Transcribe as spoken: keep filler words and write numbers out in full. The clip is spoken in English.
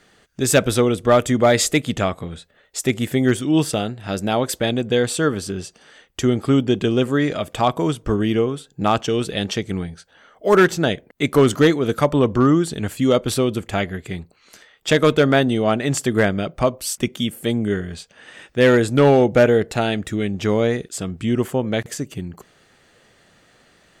This episode is brought to you by Sticky Tacos. Sticky Fingers Ulsan has now expanded their services to include the delivery of tacos, burritos, nachos, and chicken wings. Order tonight. It goes great with a couple of brews and a few episodes of Tiger King. Check out their menu on Instagram at Pub Sticky Fingers. There is no better time to enjoy some beautiful Mexican